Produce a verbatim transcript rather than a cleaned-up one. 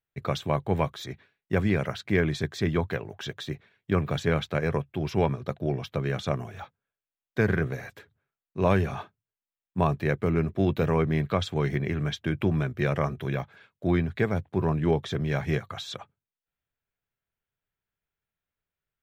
Ne kasvaa kovaksi ja vieraskieliseksi jokellukseksi, jonka seasta erottuu Suomelta kuulostavia sanoja. Terveet, laja. Maantiepölyn puuteroimiin kasvoihin ilmestyy tummempia rantuja kuin kevätpuron juoksemia hiekassa.